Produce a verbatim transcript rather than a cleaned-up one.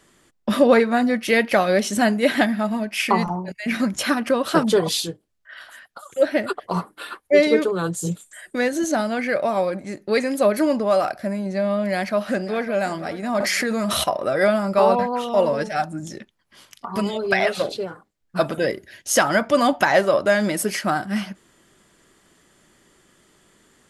我一般就直接找一个西餐店，然后吃一顿哦，那种加州很汉堡。正式对，哦，你这个因为重量级。每次想都是哇，我已我已经走这么多了，肯定已经燃烧很多热量了吧，一定要吃一顿好的，热量高的犒劳一哦下自己，不能哦，原来是白走。这样。啊，不对，想着不能白走，但是每次吃完，哎，